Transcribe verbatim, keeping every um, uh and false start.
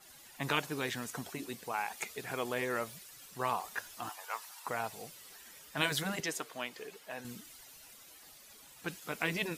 and got to the glacier and it was completely black. It had a layer of rock on it, of gravel. And I was really disappointed. And but but I didn't